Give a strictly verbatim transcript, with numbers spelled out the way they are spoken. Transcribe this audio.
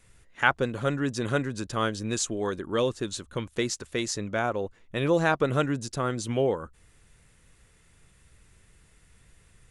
Happened hundreds and hundreds of times in this war that relatives have come face to face in battle, and it'll happen hundreds of times more.